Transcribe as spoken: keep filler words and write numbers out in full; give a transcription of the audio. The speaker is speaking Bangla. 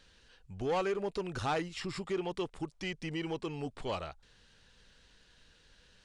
বোয়ালের মতন ঘাই, শুশুকের মতো ফুর্তি, তিমির মতন মুখ ফোয়ারা।